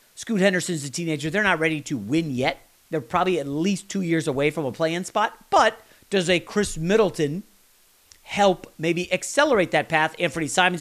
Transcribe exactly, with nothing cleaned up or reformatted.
Scoot Henderson's a teenager. They're not ready to win yet. They're probably at least two years away from a play-in spot. But does a Chris Middleton help maybe accelerate that path? Anthony Simons